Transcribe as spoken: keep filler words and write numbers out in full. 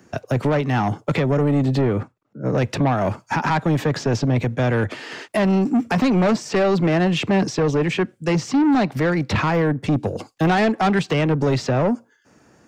like right now. Okay, what do we need to do? Like tomorrow, how, how can we fix this and make it better? And I think most sales management, sales leadership, they seem like very tired people. And I understandably so.